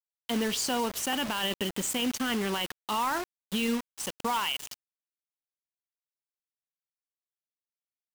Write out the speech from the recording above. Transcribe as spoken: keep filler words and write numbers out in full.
and they're so upset about it, but at the same time you're like, are you surprised?